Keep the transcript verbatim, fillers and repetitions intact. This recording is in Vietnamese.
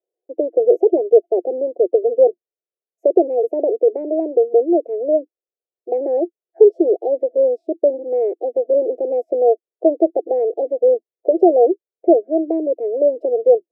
công ty cùng hiệu suất làm việc và thâm niên của từng nhân viên. Số tiền này dao động từ ba mươi lăm đến bốn mươi tháng lương. Đáng nói, không chỉ Evergreen Shipping mà Evergreen International cùng thuộc tập đoàn Evergreen cũng chơi lớn, thưởng hơn ba mươi tháng lương cho nhân viên.